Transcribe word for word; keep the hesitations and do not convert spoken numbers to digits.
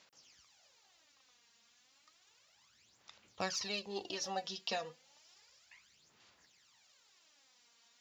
Последний из могикян.